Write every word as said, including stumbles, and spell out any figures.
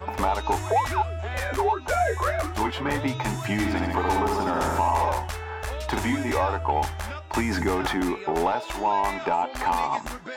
mathematical and or diagram, which may be confusing for the listener to follow. To view the article, please go to less wrong dot com.